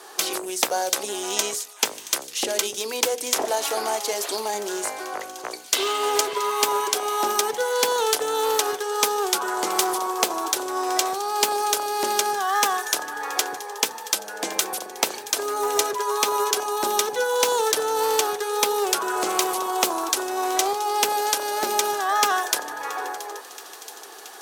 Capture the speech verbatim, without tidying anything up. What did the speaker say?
She whisper, please. Shorty, give me that splash from my chest to my knees.